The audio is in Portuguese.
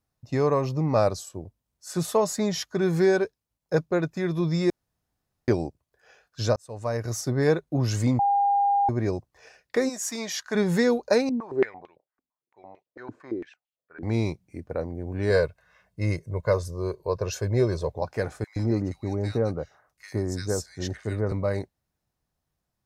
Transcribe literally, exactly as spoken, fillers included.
de euros de março. Se só se inscrever a partir do dia de abril, já só vai receber os vinte de abril. Quem se inscreveu em novembro, como eu fiz para mim e para a minha mulher, e no caso de outras famílias, ou qualquer família que eu entenda que quisesse inscrever também